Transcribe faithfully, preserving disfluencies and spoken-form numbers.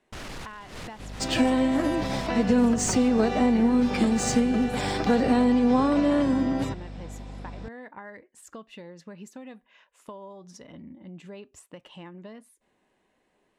I don't see what anyone can see, but anyone else. Some of his fiber art sculptures where he sort of folds and, and drapes the canvas.